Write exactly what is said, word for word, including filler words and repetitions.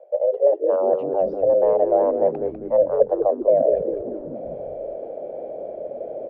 intimate knowledge of cinematographic and optical theory.